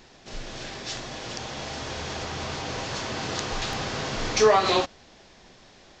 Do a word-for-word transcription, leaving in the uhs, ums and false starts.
Geronimo.